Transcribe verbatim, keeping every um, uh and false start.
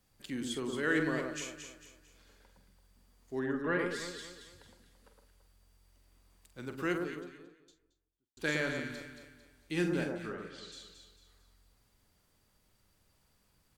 Thank you so very much for your grace and the privilege to stand in that grace.